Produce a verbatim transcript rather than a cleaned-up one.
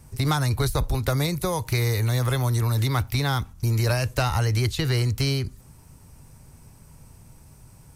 settimana in questo appuntamento che noi avremo ogni lunedì mattina in diretta alle dieci e venti